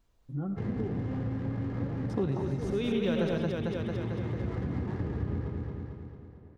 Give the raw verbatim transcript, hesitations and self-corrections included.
なるほど。そうですね。そういう意味で私、私、私、私、私、私。